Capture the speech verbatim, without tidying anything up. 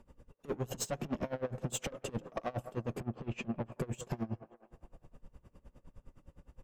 It was the second area constructed after the completion of Ghost Town.